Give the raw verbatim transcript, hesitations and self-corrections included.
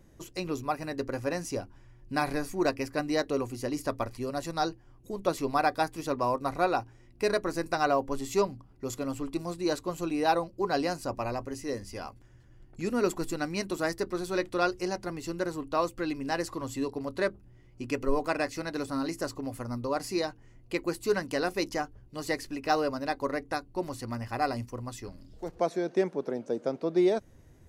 en los márgenes de preferencia. Narres Fura, que es candidato del oficialista Partido Nacional, junto a Xiomara Castro y Salvador Nasralla, que representan a la oposición, los que en los últimos días consolidaron una alianza para la presidencia. Y uno de los cuestionamientos a este proceso electoral es la transmisión de resultados preliminares conocido como T R E P, y que provoca reacciones de los analistas como Fernando García, que cuestionan que a la fecha no se ha explicado de manera correcta cómo se manejará la información. Un espacio de tiempo, treinta y tantos días,